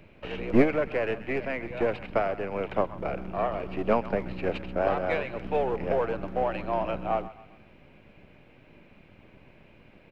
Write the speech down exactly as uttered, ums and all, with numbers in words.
You look at it. Do you think it's justified? Then we'll talk about it. All right. If you don't think it's justified, well, I'm getting a full report yeah. in the morning on it. I'll